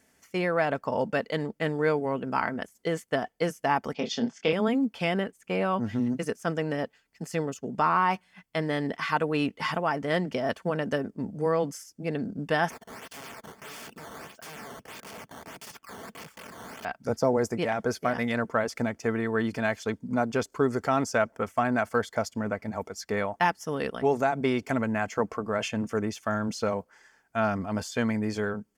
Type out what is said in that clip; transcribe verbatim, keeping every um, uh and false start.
theoretical, but in, in real world environments, is the, is the application scaling? Can it scale? Mm-hmm. Is it something that consumers will buy? And then how do we, how do I then get one of the world's, you know, best? That's always the gap, yeah, is finding yeah. enterprise connectivity where you can actually not just prove the concept, but find that first customer that can help it scale. Absolutely. Will that be kind of a natural progression for these firms? So um, I'm assuming these are